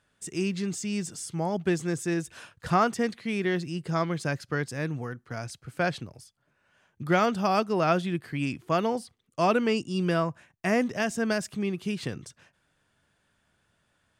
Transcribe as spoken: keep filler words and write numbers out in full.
agencies, small businesses, content creators, e-commerce experts, and WordPress professionals. Groundhog allows you to create funnels, automate email, and S M S communications,